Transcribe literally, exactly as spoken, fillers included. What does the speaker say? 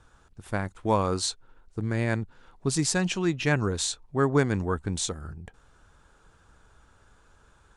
The fact was, the man was essentially generous where women were concerned.